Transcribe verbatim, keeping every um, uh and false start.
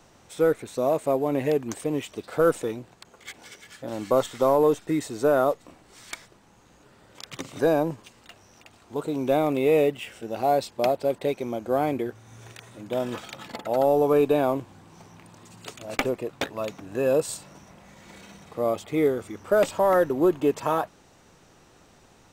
surface off, I went ahead and finished the kerfing and busted all those pieces out. Then, looking down the edge for the high spots, I've taken my grinder and done all the way down. I took it like this, across here. If you press hard, the wood gets hot